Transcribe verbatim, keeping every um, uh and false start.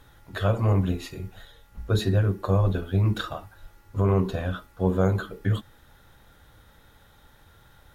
Gravement blessé, posséda le corps de Rintrah, volontaire pour vaincre Ur.